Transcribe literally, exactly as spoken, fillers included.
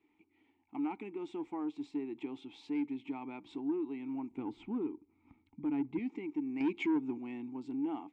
I'm not going to go so far as to say that Joseph saved his job absolutely in one fell swoop, but I do think the nature of the win was enough.